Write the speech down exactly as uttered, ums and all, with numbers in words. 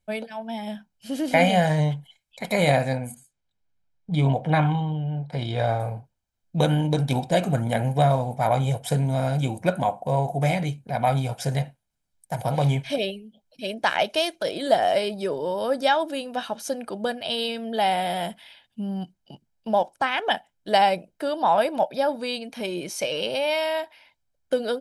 Ôi lâu mà. cái ờ, các cái ờ, dù một năm thì ờ, bên bên trường quốc tế của mình nhận vào vào bao nhiêu học sinh, ờ, dù lớp một của bé đi là bao nhiêu học sinh em, tầm khoảng bao nhiêu? Hiện hiện tại cái tỷ lệ giữa giáo viên và học sinh của bên em là m- một tám à, là cứ mỗi một giáo viên thì sẽ tương ứng